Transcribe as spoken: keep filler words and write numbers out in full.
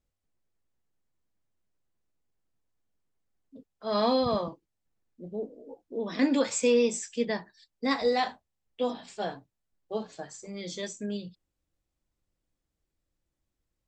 اه. و- وعنده احساس كده. لا لا، تحفة. تحفة حسين الجسمي.